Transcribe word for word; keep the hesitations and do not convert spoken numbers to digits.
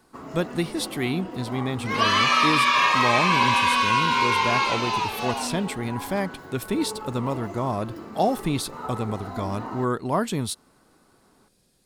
But the history, as we mentioned earlier, is long and interesting. It goes back all the way to the fourth century. In fact, the Feast of the Mother God, all feasts of the Mother God, were largely